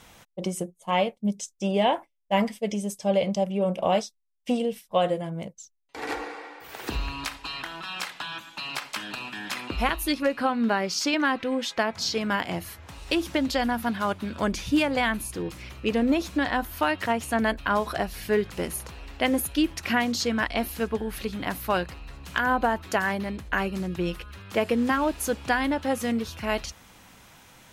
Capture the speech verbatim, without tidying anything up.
für diese Zeit mit dir. Danke für dieses tolle Interview und euch viel Freude damit. Herzlich willkommen bei Schema Du statt Schema F. Ich bin Jenna van Houten und hier lernst du, wie du nicht nur erfolgreich, sondern auch erfüllt bist. Denn es gibt kein Schema F für beruflichen Erfolg, aber deinen eigenen Weg, der genau zu deiner Persönlichkeit,